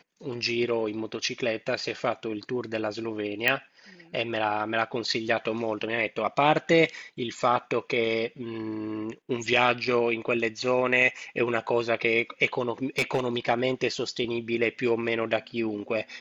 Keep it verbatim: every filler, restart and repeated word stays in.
un giro in motocicletta, si è fatto il tour della Slovenia Mm. e me l'ha me l'ha consigliato molto. Mi ha detto, a parte il fatto che mh, un viaggio in quelle zone è una cosa che è econo- economicamente sostenibile più o meno da chiunque,